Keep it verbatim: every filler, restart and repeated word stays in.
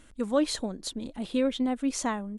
Your voice haunts me, I hear it in every sound.